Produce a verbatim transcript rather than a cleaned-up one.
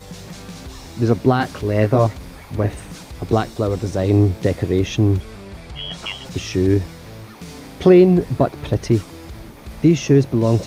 There's a black leather with a black flower design decoration. The shoe. Plain but pretty. These shoes belong to